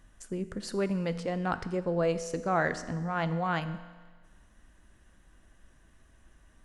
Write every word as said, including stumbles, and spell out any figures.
persuading Mitya not to give away cigars and Rhine wine.